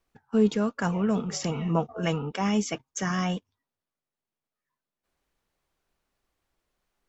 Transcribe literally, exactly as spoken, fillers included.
去咗九龍城木寧街食齋